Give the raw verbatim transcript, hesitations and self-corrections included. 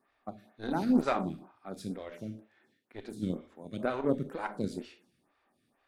Langsamer als in Deutschland geht es nirgendwo. Aber darüber beklagt er sich.